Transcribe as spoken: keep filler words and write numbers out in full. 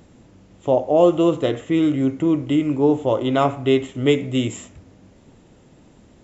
For all those that feel you two didn't go for enough dates make this